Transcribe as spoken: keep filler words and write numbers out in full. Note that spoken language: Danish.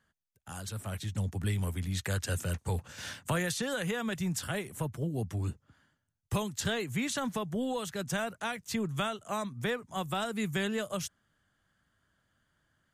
Der er altså faktisk nogle problemer, vi lige skal have taget fat på. For jeg sidder her med dine tre forbrugerbud. Punkt tre. Vi som forbrugere skal tage et aktivt valg om, hvem og hvad vi vælger at...